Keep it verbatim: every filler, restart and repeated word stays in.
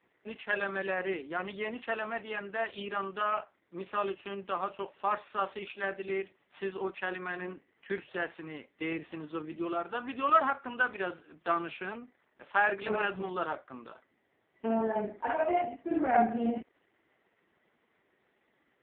yeni kələmələri, yəni yeni kələmə deyəndə İranda misal üçün daha çox farsçası işlədilir. Siz o kelimenin Türkçesini deyirsiniz o videolarda. Videolar hakkında biraz danışın. Farklı məzmunlar hakkında.